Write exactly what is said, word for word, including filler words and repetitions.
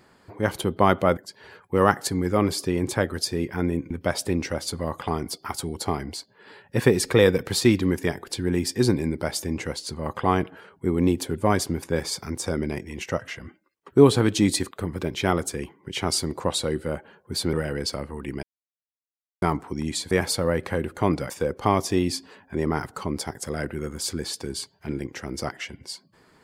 We have to abide by that. We're acting with honesty, integrity, and in the best interests of our clients at all times. If it is clear that proceeding with the equity release isn't in the best interests of our client, we will need to advise them of this and terminate the instruction. We also have a duty of confidentiality, which has some crossover with some other areas I've already mentioned. For example, the use of the S R A Code of Conduct, third parties, and the amount of contact allowed with other solicitors and linked transactions.